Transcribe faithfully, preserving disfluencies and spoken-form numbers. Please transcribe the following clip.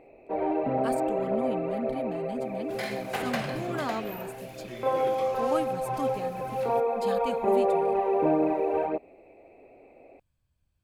આ સ્ટોરનું inventory management સંપૂર્ણ અવ્યવસ્થિત છે. કોઈ વસ્તુ ત્યાં નથી જ્યાં તે હોવી જોઈએ.